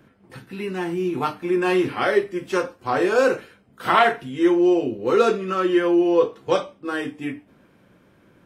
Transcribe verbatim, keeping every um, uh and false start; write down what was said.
थकली नाही, वाकली नाही, हाय तिच्यात फायर. खाट येवो, वळण न येवो, होत नाही ती